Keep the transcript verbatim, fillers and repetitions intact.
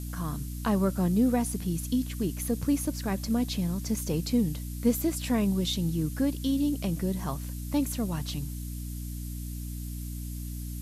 dot com. I work on new recipes each week, so please subscribe to my channel to stay tuned. This is Trang wishing you good eating and good health. Thanks for watching.